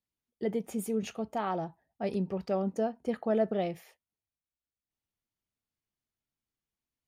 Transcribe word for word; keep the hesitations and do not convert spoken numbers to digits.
La decisiun sco tala ei impurtonta tier quella brev.